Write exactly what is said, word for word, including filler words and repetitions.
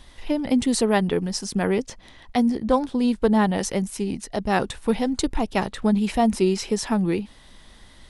him into surrender, Missus Marriott, and don't leave bananas and seeds about for him to peck at when he fancies he's hungry."